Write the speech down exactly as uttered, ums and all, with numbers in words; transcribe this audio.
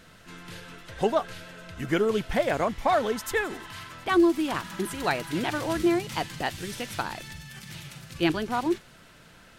Hold up. You get early payout on parlays, too. Download the app and see why it's never ordinary at Bet three sixty-five. Gambling problem?